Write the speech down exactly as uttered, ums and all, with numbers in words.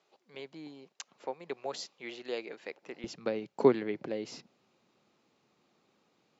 Maybe for me the most usually I get affected is by cold replies.